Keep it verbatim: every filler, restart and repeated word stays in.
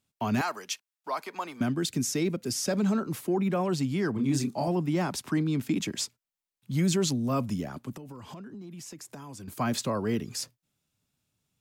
On average, Rocket Money members can save up to seven hundred forty dollars a year when using all of the app's premium features. Users love the app with over one hundred eighty-six thousand five-star ratings.